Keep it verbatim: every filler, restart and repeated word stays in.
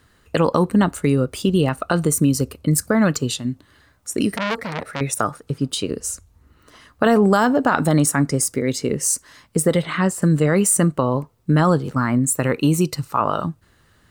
It'll open up for you a P D F of this music in square notation so that you can look at it for yourself if you choose. What I love about Veni Sancte Spiritus is that it has some very simple melody lines that are easy to follow.